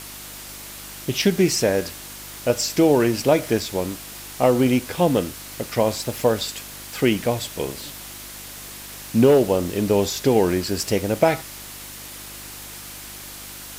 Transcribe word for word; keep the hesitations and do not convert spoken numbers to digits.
It should be said that stories like this one are really common across the first three Gospels. No one in those stories is taken aback.